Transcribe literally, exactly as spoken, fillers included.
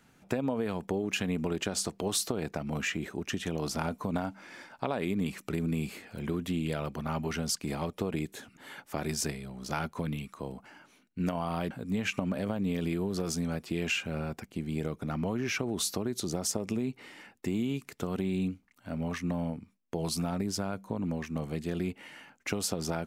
Témou jeho poučení boli často postoje tamojších učiteľov zákona, ale aj iných vplyvných ľudí alebo náboženských autorít, farizejov, zákonníkov. No a aj v dnešnom evanjeliu zaznieva tiež taký výrok: na Mojžišovú stolicu zasadli tí, ktorí možno poznali zákon, možno vedeli, čo sa v